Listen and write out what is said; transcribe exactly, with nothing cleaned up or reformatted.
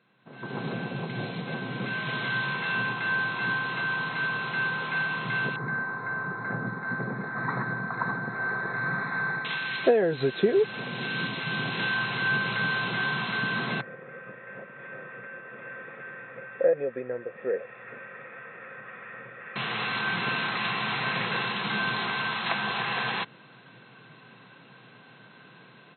There's the two. And you'll be number three.